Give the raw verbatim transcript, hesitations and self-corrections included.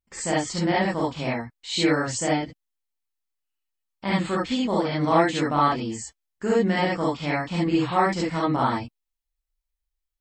access to medical care, Shearer said. And for people in larger bodies, good medical care can be hard to come by.